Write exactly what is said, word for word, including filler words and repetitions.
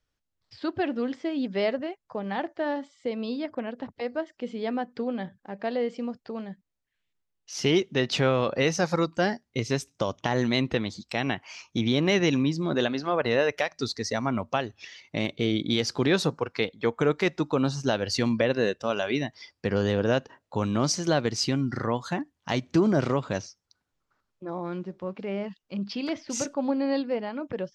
Súper dulce y verde, con hartas semillas, con hartas pepas, que se llama tuna. Acá le decimos tuna. Sí, de hecho, esa fruta, esa es totalmente mexicana y viene del mismo, de la misma variedad de cactus que se llama nopal. Eh, eh, y es curioso porque yo creo que tú conoces la versión verde de toda la vida, pero de verdad, ¿conoces la versión roja? Hay tunas rojas. No, no te puedo creer. En Chile es súper común en el verano, pero